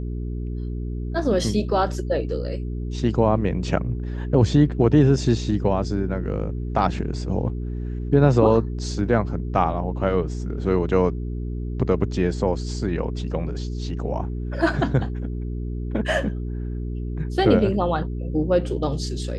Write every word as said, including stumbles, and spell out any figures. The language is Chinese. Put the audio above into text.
那什么西瓜之类的嘞？西瓜勉强。哎，我西我第一次吃西瓜是那个大学的时候，因为那时候食量很大，然后快饿死了，所以我就不得不接受室友提供的西瓜。所以你平常完全不会主动吃水